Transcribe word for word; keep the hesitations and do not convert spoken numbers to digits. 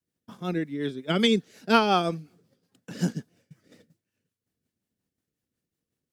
A hundred years ago. I mean, um,